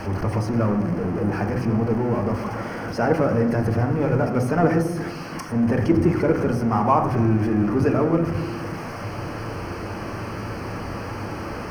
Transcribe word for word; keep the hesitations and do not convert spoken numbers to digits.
والتفاصيل او الحاجات اللي موجوده جوه اضافها. مش عارف انت هتفهمني ولا لا، بس انا بحس ان تركيبه الكاركترز مع بعض في الجزء الاول